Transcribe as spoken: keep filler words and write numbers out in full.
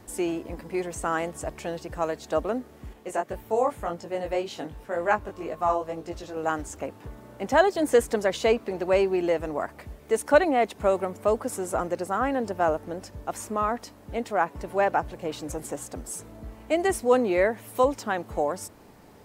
C in Computer Science at Trinity College Dublin, is at the forefront of innovation for a rapidly evolving digital landscape. Intelligent systems are shaping the way we live and work. This cutting-edge programme focuses on the design and development of smart, interactive web applications and systems. In this one-year, full-time course,